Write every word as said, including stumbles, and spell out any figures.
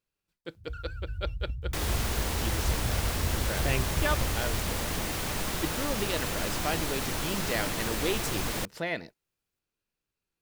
Thank you. The crew of the Enterprise find a way to beam down an away team from the planet.